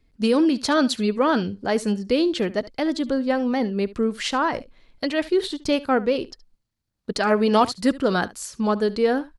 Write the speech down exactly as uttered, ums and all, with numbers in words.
The only chance we run lies in the danger that eligible young men may prove shy and refuse to take our bait. But are we not diplomats, mother dear?